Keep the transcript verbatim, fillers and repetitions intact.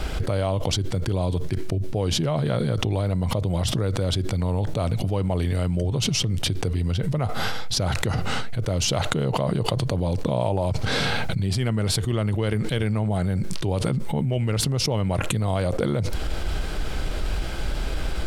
ja alkoi sitten tila-autot tippua pois ja, ja, ja tulla enemmän katumaastureita ja sitten on ollut tämä niin kuin voimalinjojen muutos, jossa nyt sitten viimeisimpänä sähkö ja täyssähkö, joka, joka tota valtaa alaa. Niin siinä mielessä kyllä niin kuin erin, erinomainen tuote mun mielestä myös Suomen markkinaa ajatellen.